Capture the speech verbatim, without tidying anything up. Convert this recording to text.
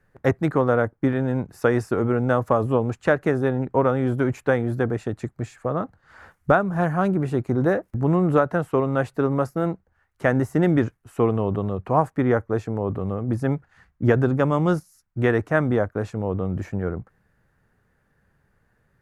etnik olarak birinin sayısı öbüründen fazla olmuş. Çerkezlerin oranı yüzde üçten yüzde beşe çıkmış falan. Ben herhangi bir şekilde bunun zaten sorunlaştırılmasının kendisinin bir sorunu olduğunu, tuhaf bir yaklaşım olduğunu, bizim yadırgamamız gereken bir yaklaşım olduğunu düşünüyorum.